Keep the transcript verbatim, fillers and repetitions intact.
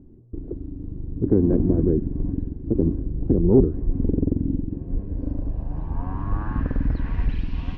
Look at her neck vibrate. It's like a, it's like a motor.